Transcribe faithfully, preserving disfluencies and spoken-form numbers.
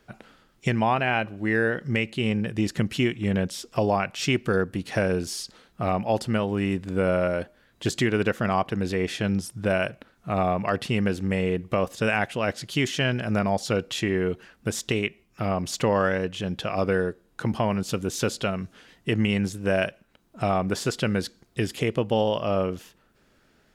In Monad, we're making these compute units a lot cheaper because um, ultimately, the just due to the different optimizations that um, our team has made, both to the actual execution and then also to the state um, storage and to other components of the system, it means that um, the system is is capable of